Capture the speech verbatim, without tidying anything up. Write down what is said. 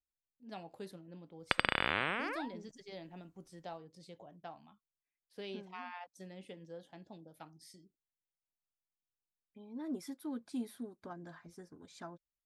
让我亏损了那么多钱。可是重点是这些人他们不知道有这些管道嘛，所以他只能选择传统的方式。嗯欸、那你是做技术端的还是什么销